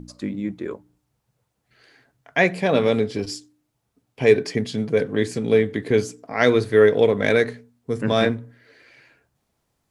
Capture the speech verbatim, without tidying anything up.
do you do? I kind of only just paid attention to that recently because I was very automatic with mm-hmm. mine.